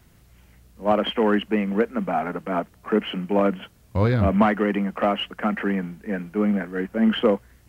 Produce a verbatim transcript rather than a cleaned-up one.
a lot of stories being written about it, about Crips and Bloods oh, yeah. uh, migrating across the country and, and doing that very thing. So